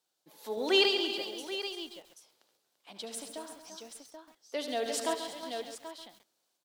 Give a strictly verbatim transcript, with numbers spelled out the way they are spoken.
fleeting Egypt, fleeting Egypt. And Joseph does. And Joseph does. There's no discussion. No discussion.